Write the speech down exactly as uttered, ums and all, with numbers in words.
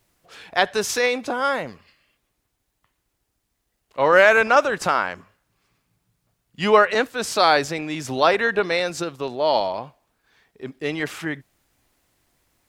at the same time. Or at another time, you are emphasizing these lighter demands of the law, and you're